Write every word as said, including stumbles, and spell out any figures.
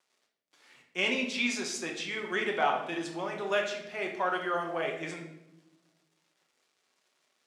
Any Jesus that you read about that is willing to let you pay part of your own way isn't